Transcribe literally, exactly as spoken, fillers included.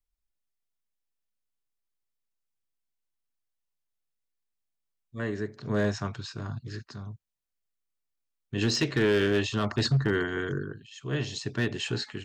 Ouais, exact. Ouais, c'est un peu ça, exactement. Mais je sais que j'ai l'impression que, ouais, je sais pas, il y a des choses que je